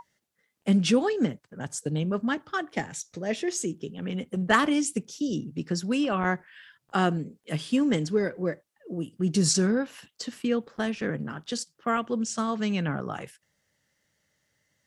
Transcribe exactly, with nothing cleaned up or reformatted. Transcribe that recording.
enjoyment. That's the name of my podcast, Pleasure Seeking. I mean, that is the key, because we are um, humans. We're, we're, we, we deserve to feel pleasure, and not just problem solving in our life.